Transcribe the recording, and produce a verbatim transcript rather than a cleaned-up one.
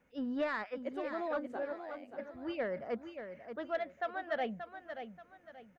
Yeah, it's, it's yeah, a little it's unsettling. It's, it's weird. It's weird. It's like when it's someone that I someone that I someone that I